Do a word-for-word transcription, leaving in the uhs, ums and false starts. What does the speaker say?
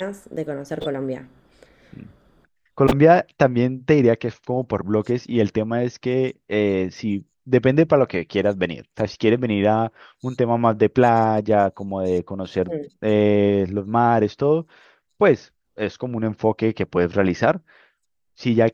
de conocer Colombia? Colombia también te diría que es como por bloques y el tema es que eh, si depende para lo que quieras venir. O sea, si quieres venir a un tema más de playa, como de conocer Mm, eh, los mares, todo, pues es como un enfoque que puedes realizar. Si ya